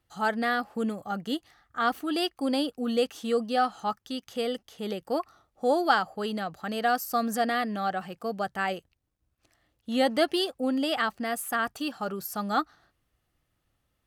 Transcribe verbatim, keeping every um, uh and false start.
भर्ना हुनुअघि आफूले कुनै उल्लेखयोग्य हक्की खेल खेलेको हो वा होइन भनेर सम्झना नरहेको बताए। यद्यपि, उनले आफ्ना साथीहरूसँग